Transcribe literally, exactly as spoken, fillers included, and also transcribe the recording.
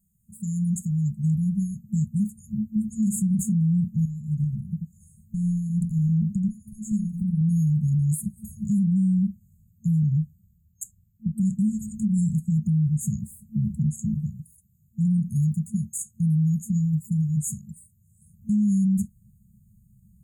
silence a lot later that, but I've been listening to more already. And um, the reason I want to know that is, I know um, that you have a way of helping yourself when it comes to your health. You're an advocate and a nurturer for yourself. And